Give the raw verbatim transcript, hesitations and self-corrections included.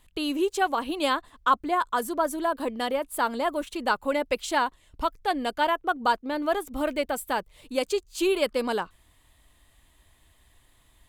टीव्हीच्या वाहिन्या आपल्या आजूबाजूला घडणाऱ्या चांगल्या गोष्टी दाखवण्यापेक्षा फक्त नकारात्मक बातम्यांवरच भर देत असतात याची चीड येते मला.